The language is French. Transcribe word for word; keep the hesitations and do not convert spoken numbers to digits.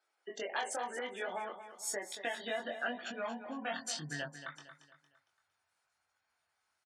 étaient assemblés durant cette période incluant convertibles.